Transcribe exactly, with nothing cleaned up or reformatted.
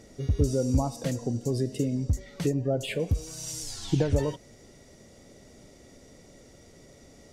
who's a master in compositing, Dan Bradshaw. He does a lot